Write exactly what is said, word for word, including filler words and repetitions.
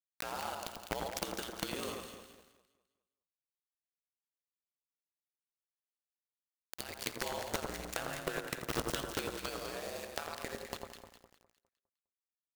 Tá bom, tudo tranquilo? Ai, que bom também, também por aqui, tudo tranquilo, meu. É, tava querendo